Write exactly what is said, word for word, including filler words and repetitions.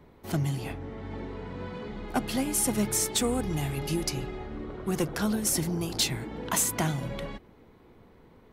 familiar. A place of extraordinary beauty, where the colors of nature astound.